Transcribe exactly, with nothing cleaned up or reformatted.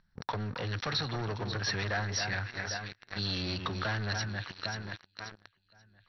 con el esfuerzo duro, con perseverancia y con ganas,